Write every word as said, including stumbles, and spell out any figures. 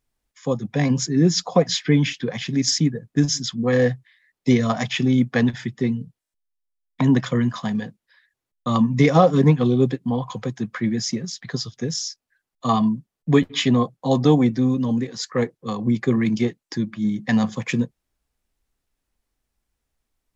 for the banks, it is quite strange to actually see that this is where they are actually benefiting in the current climate. Um, they are earning a little bit more compared to previous years because of this, um, which, you know, although we do normally ascribe a weaker ringgit to be an unfortunate